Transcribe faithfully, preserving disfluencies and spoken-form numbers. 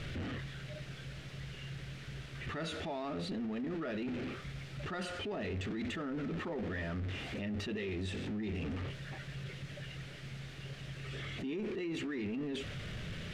Press pause, and when you're ready, press play to return to the program and today's reading. The eighth day's reading is